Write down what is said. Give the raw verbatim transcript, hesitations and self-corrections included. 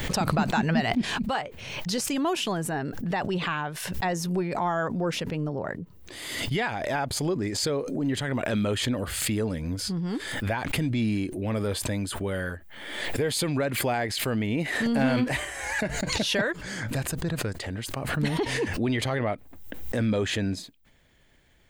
We'll talk about that in a minute. But just the emotionalism that we have as we are worshiping the Lord. Yeah, absolutely. So when you're talking about emotion or feelings, mm-hmm. that can be one of those things where there's some red flags for me. Mm-hmm. Um, sure. That's a bit of a tender spot for me. When you're talking about emotions,